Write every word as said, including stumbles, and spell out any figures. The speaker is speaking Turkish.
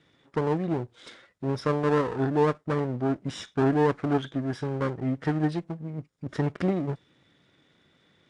ne bileyim insanlara öyle yapmayın, bu iş böyle yapılır gibisinden eğitebilecek yetenekli